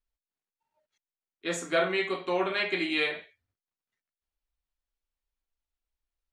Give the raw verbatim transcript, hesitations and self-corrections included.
इस गर्मी को तोड़ने के लिए